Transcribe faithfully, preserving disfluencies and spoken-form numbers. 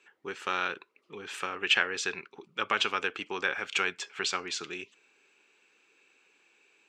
with uh with uh, Rich Harris and a bunch of other people that have joined Vercel recently.